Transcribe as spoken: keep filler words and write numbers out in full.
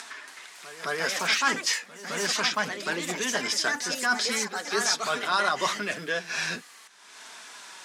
Weil er es verschweigt. Weil er es verschweigt. Weil er die Bilder nicht zeigt. Es gab sie jetzt mal gerade am Wochenende.